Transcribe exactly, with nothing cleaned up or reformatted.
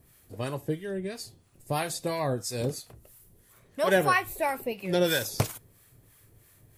Vinyl figure, I guess. Five star, it says. No Whatever. five star figures. None of this.